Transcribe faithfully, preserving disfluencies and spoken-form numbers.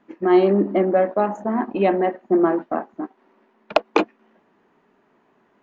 Ismail Enver Paza y Ahmed Cemal Paza.